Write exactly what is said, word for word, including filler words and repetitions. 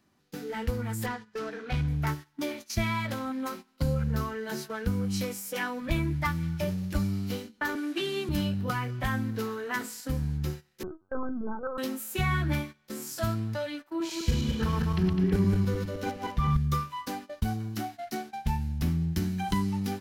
La luna s'addormenta nel cielo notturno, la sua luce si aumenta e tutti i bambini guardando lassù dormono insieme sotto il cuscino blu.